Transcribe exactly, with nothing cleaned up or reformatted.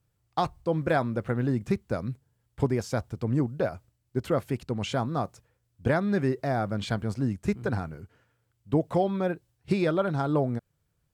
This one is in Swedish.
att de brände Premier League-titeln på det sättet de gjorde, det tror jag fick dem att känna att bränner vi även Champions League-titeln här nu, då kommer hela den här långa